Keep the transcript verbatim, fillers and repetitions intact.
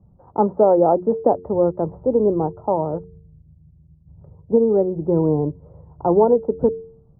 I'm sorry, y'all. I just got to work. I'm sitting in my car, getting ready to go in. I wanted to put